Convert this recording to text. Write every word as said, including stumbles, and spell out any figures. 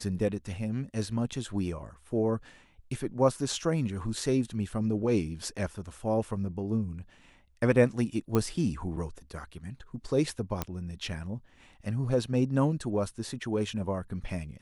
indebted to him as much as we are, for if it was the stranger who saved me from the waves after the fall from the balloon, evidently it was he who wrote the document, who placed the bottle in the channel, and who has made known to us the situation of our companion.